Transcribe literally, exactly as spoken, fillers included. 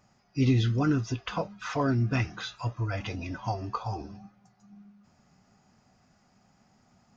It is one of the top foreign banks operating in Hong Kong.